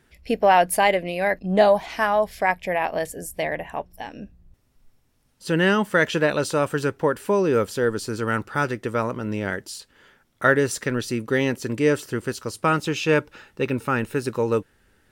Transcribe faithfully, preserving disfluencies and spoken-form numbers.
people outside of New York know how Fractured Atlas is there to help them. So now Fractured Atlas offers a portfolio of services around project development in the arts. Artists can receive grants and gifts through fiscal sponsorship. They can find physical lo-